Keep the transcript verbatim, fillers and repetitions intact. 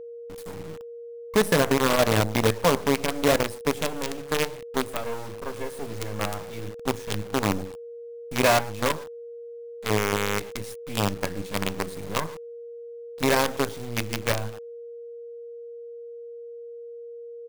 insomma. Questa è la prima variabile, poi puoi cambiare specialmente, puoi fare un processo che si chiama il push and pull, tiraggio e, e spinta, diciamo così, no? Tiraggio significa